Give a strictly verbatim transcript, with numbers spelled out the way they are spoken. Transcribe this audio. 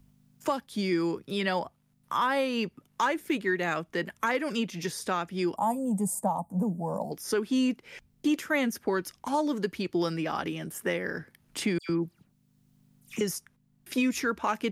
fuck you, you know, I I figured out that I don't need to just stop you, I need to stop the world. So he he transports all of the people in the audience there to his future pocket